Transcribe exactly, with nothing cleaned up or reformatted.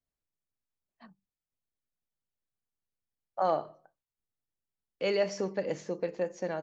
Ó, ele é super, é super tradicional